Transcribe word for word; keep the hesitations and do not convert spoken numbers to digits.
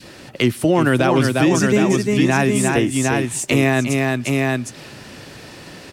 a foreigner, a foreigner that was that visiting, that was visiting the United, United States, United States, and and and.